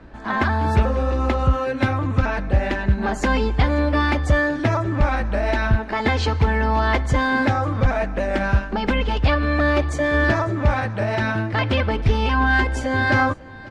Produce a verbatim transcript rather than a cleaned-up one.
Zo lamba daya na masoyi dan gata, lamba daya kana shakurwata, lamba daya mai burge yan mata, lamba daya ka ɗeba kewata.